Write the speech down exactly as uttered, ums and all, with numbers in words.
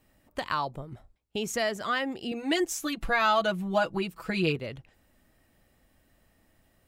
the album. He says, I'm immensely proud of what we've created.